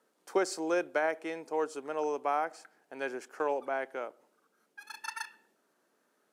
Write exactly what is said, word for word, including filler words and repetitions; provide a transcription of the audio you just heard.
Twist the lid back in towards the middle of the box and then just curl it back up.